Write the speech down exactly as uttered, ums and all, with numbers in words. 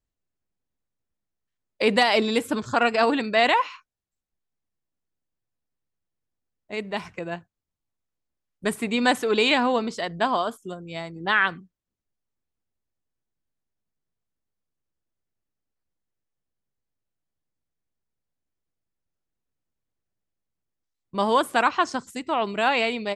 ايه ده اللي لسه متخرج اول امبارح؟ ايه الضحك ده؟ بس دي مسؤولية هو مش قدها اصلا يعني، نعم. ما هو الصراحة شخصيته عمرها يعني ما